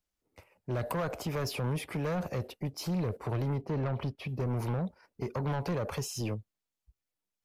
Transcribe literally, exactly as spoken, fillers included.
La coactivation musculaire est utile pour limiter l'amplitude des mouvements et augmenter la précision.